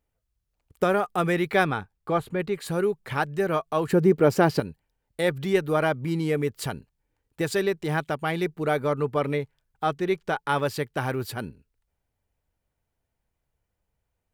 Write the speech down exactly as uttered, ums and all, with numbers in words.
तर अमेरिकामा कस्मेटिक्सहरू खाद्य र औषधि प्रशासन, एफडिएद्वारा विनियमित छन्, त्यसैले त्यहाँ तपाईँले पुरा गर्नुपर्ने अतिरिक्त आवश्यकताहरू छन्।